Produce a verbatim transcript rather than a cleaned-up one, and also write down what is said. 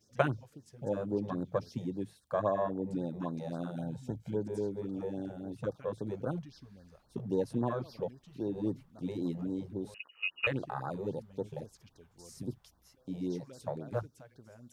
hvor mange partier du skal ha, hvor mange sykler du vil kjøpe og så videre. Så det som har slått virkelig inn i hos selv er jo rett og slett svikt i salget.